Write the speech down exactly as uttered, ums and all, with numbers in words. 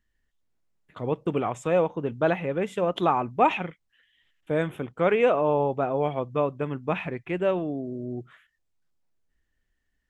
خبطته بالعصايه واخد البلح يا باشا واطلع على البحر. فاهم؟ في القريه اه بقى، واقعد بقى قدام البحر كده و...